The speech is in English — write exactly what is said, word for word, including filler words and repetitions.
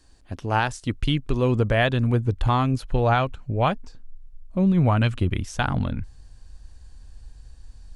At last you peep below the bed, and with the tongs pull out, what? Only one of Gibbey's salmon.